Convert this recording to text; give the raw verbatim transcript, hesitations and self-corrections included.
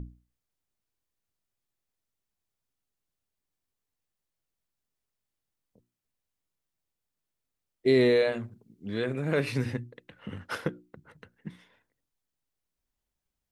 É, verdade, né?